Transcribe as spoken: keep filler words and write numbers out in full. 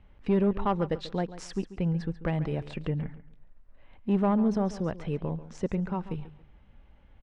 Fyodor Pavlovitch liked sweet things with brandy after dinner. Ivan was also at table, sipping coffee.